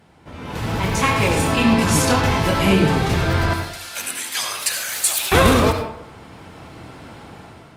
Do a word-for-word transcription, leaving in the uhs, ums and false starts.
Attackers in stop the payload.